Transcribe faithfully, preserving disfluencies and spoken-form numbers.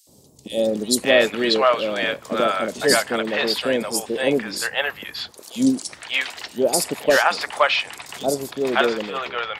And the reason why, yeah, the reason why I was really, uh, uh, I got kind of pissed, kind of pissed during the whole thing because they're interviews. You, you, you're asked a question. You're asked a question. How does it feel to, go, to, to the